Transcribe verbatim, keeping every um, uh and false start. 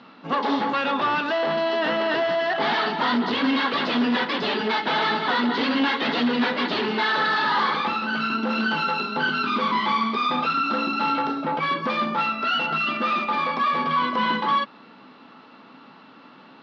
ऊपर वाले जिन्नत जिन्नत जिन्नत जिन्नत जिन्नत जिन्नत